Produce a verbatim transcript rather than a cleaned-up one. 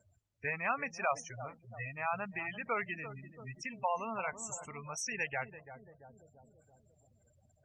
D N A metilasyonu, D N A'nın belirli bölgelerinin metil bağlanarak susturulması ile gerçekleşir.